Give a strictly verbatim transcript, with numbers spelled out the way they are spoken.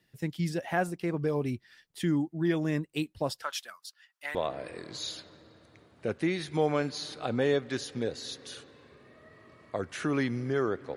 I think he's has the capability to reel in eight plus touchdowns. And Lies that these moments I may have dismissed are truly miracles.